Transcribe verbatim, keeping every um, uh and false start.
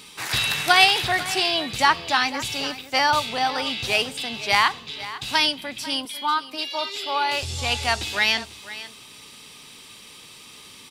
Playing for Team Duck Dynasty, Phil, Willie, Jason, Jeff. Playing for Team Swamp People, Troy, Jacob, Brand.